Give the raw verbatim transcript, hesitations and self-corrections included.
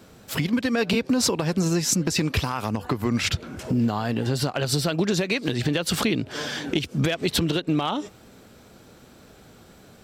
Zufrieden mit dem Ergebnis oder hätten Sie sich es ein bisschen klarer noch gewünscht? Nein, das ist, das ist ein gutes Ergebnis. Ich bin sehr zufrieden. Ich bewerbe mich zum dritten Mal.